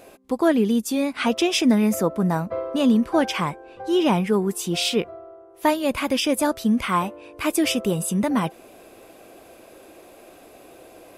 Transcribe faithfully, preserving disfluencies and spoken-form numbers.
不过吕丽君还真是能人所不能，面临破产依然若无其事。翻阅她的社交平台，她就是典型的马